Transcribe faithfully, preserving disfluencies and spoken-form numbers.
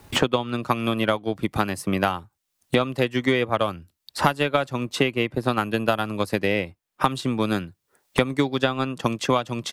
표도 없는 강론이라고 비판했습니다. 염 대주교의 발언, 사제가 정치에 개입해선 안 된다라는 것에 대해 함 신부는 염 교구장은 정치와 정치